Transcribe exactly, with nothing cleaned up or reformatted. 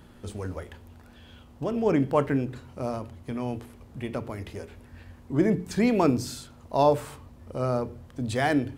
worldwide. One more important uh, you know, data point here. Within three months of uh, the Jan